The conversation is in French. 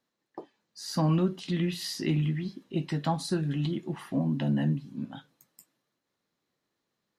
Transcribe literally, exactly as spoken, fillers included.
Son Nautilus et lui étaient ensevelis au fond d'un abîme.